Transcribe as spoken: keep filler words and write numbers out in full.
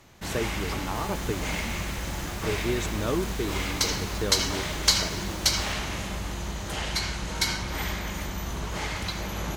Safety is not a feeling. There is no feeling that will tell you if you're safe.